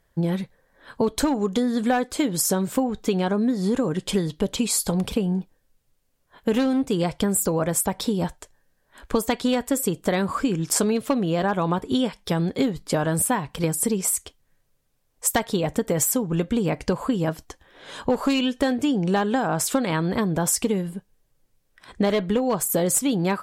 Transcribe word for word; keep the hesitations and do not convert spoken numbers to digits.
och tordivlar, tusenfotingar och myror kryper tyst omkring. Runt eken står ett staket. På staketet sitter en skylt som informerar om att eken utgör en säkerhetsrisk. Staketet är solblekt och skevt och skylten dinglar lös från en enda skruv. När det blåser svingar